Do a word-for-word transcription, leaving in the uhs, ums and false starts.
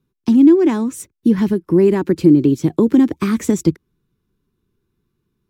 And you know what else? You have a great opportunity to open up access to